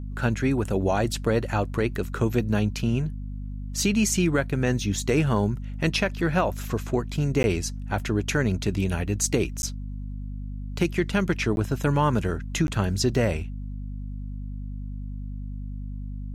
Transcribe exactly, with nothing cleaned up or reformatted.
country with a widespread outbreak of COVID nineteen, C D C recommends you stay home and check your health for fourteen days after returning to the United States. Take your temperature with a thermometer two times a day.